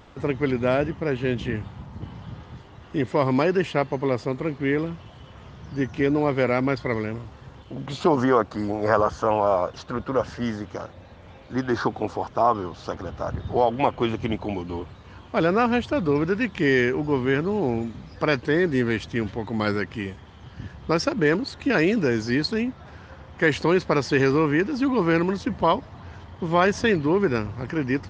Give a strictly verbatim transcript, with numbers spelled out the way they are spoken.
tranquilidade para a gente informar e deixar a população tranquila de que não haverá mais problema. O que o senhor viu aqui em relação à estrutura física lhe deixou confortável, secretário? Ou alguma coisa que lhe incomodou? Olha, não resta dúvida de que o governo pretende investir um pouco mais aqui. Nós sabemos que ainda existem questões para ser resolvidas e o governo municipal vai, sem dúvida, acredito,